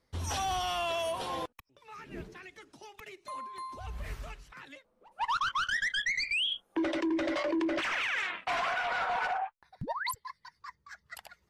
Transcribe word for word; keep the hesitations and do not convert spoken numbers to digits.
साले का खोपड़ी तोड़ खोपड़ी तोड़ साले।